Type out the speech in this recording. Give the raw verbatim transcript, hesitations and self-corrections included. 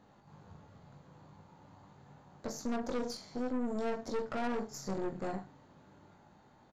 посмотреть фильм не отрекаются любя.